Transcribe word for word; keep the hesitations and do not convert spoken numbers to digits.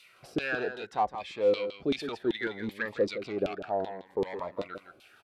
said at the top of the show, please feel free to go to the franchise o k dot com for all my Thunder